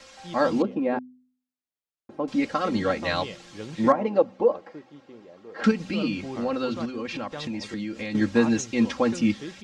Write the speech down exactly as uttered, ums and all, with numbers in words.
aren't looking at a funky economy right now, writing a book could be one of those blue ocean opportunities for you and your business in twenty